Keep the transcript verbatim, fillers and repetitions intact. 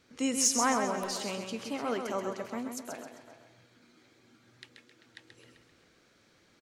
The smile one has changed. You can't really tell the difference, but...